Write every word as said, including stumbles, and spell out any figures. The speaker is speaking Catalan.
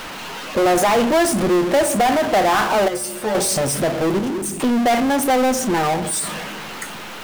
Les aigües brutes van a parar a les fosses de purins internes de les naus.